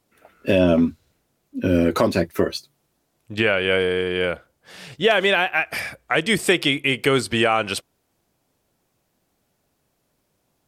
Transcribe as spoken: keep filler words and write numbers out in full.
um, uh, contact first. Yeah, yeah, yeah, yeah, yeah. Yeah, I mean, I I, I do think it, it goes beyond just